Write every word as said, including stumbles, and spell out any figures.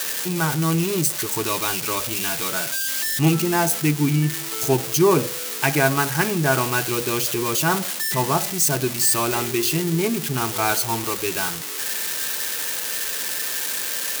این معنا نیست که خداوند راهی ندارد. ممکن است بگویید خب جل، اگر من همین درآمد را داشته باشم تا وقتی صد و بیست سالم بشه نمیتونم قرضهام را بدم.